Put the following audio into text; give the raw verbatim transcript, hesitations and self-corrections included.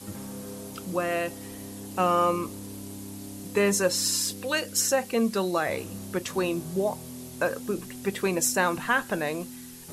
where um, there's a split second delay between what uh, between a sound happening